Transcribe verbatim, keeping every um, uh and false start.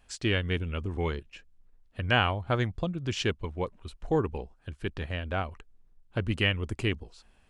Stay I made another voyage, and now, having plundered the ship of what was portable and fit to hand out, I began with the cables,